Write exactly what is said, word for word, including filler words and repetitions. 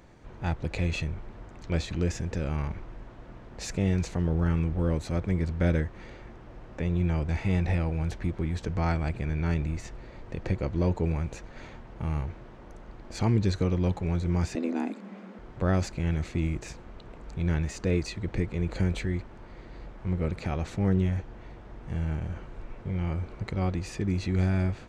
application. Lets you listen to um, scans from around the world. So I think it's better than, you know, the handheld ones people used to buy like in the nineties. They pick up local ones. Um, so I'm gonna just go to local ones in my city, like browse scanner feeds. United States, you could pick any country. I'm gonna go to California. Uh, you know, look at all these cities you have.